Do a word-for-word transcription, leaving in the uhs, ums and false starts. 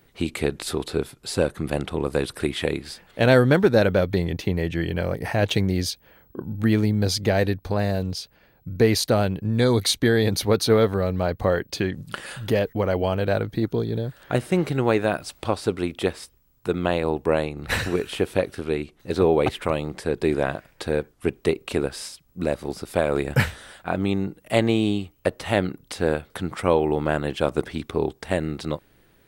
he could sort of circumvent all of those cliches. And I remember that about being a teenager, you know, like hatching these really misguided plans based on no experience whatsoever on my part to get what I wanted out of people, you know? I think in a way that's possibly just the male brain, which effectively is always trying to do that to ridiculous levels of failure. I mean, any attempt to control or manage other people tends not